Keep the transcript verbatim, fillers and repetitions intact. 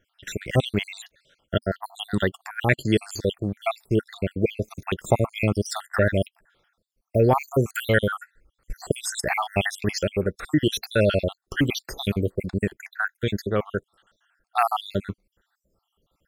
enemies. Uh, and like vacuums, like wealth, like wealth, like farmland and stuff like that. A lot of their places out actually set with a previous, uh, previous claim that they knew. Things that over, um,